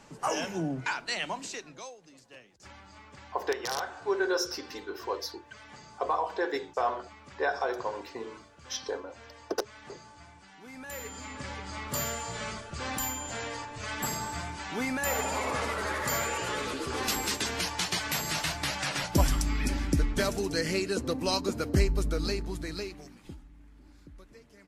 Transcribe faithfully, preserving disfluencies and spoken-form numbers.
Oh, ah, damn, I'm shitting gold these days. Auf der Jagd wurde das Tipi bevorzugt, aber auch der Wigwam der Algonquin-Stämme. We made it. We made it. Oh, the devil, the haters, the bloggers, the papers, the labels, they label me.